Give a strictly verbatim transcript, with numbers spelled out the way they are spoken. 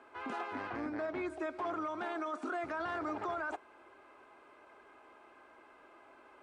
Debiste por lo menos regalarme un corazón.